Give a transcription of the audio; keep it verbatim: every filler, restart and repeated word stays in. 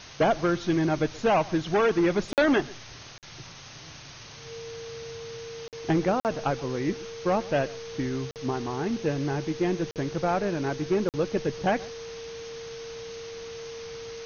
That verse in and of itself is worthy of a sermon. And God, I believe, brought that to my mind, and I began to think about it, and I began to look at the text.